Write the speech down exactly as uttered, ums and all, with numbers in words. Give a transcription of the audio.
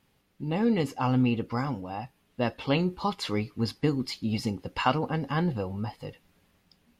Known as Alameda Brownware, their plain pottery was built using the paddle and anvil method.